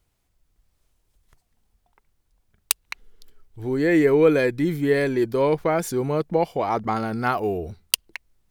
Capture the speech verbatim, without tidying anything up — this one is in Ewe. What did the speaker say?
Ʋu yeyewo le D V L dɔwɔƒea siwo mekpɔ xɔ agbalẽ na o.